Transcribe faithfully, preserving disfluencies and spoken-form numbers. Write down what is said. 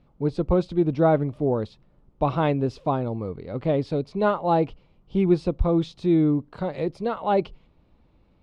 was supposed to be the driving force behind this final movie, okay? So it's not like he was supposed to, it's not like